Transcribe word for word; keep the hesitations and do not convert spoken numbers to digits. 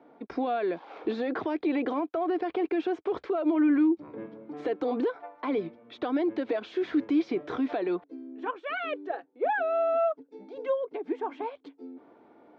Poil, je crois qu'il est grand temps de faire quelque chose pour toi, mon loulou. Ça tombe bien. Allez, je t'emmène te faire chouchouter chez Truffalo. Georgette! Youhou! Dis donc, t'as vu Georgette?